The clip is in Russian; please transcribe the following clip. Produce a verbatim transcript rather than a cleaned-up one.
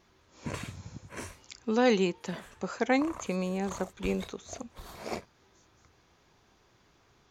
лолита похороните меня за плинтусом.